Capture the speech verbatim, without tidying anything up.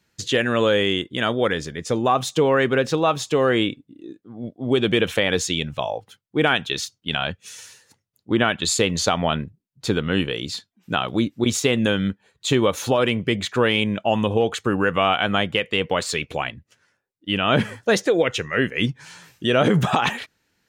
generally, you know, what is it? It's a love story, but it's a love story with a bit of fantasy involved. We don't just, you know, we don't just send someone to the movies. No, we, we send them to a floating big screen on the Hawkesbury River and they get there by seaplane. You know, they still watch a movie, you know, but